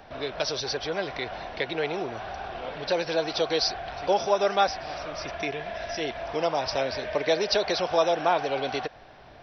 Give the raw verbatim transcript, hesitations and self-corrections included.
Casos excepcionales que, que aquí no hay ninguno. Muchas veces has dicho que es un jugador más. Insistir, ¿eh? Sí, uno más, ¿sabes? Porque has dicho que es un jugador más de los veintitrés.